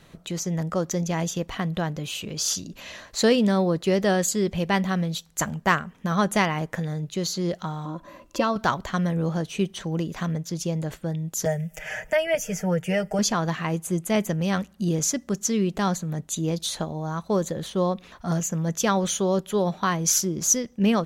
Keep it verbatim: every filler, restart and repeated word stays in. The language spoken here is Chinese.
就是能够增加一些判断的学习。所以呢，我觉得是陪伴他们长大，然后再来可能就是呃教导他们如何去处理他们之间的纷争。那因为其实我觉得国小的孩子再怎么样也是不至于到什么结仇啊，或者说呃什么教唆做坏事，是没有